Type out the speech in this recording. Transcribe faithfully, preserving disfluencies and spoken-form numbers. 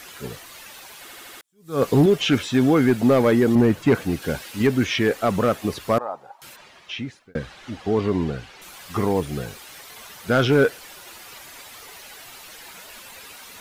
Отсюда лучше всего видна военная техника, едущая обратно с парада. Чистая, ухоженная, грозная. Даже